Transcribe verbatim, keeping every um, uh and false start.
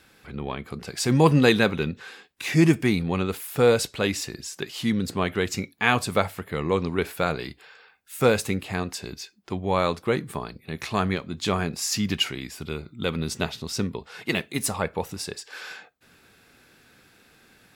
in the wine context. So modern-day Lebanon could have been one of the first places that humans migrating out of Africa along the Rift Valley first encountered the wild grapevine, you know, climbing up the giant cedar trees that are Lebanon's national symbol. You know, it's a hypothesis.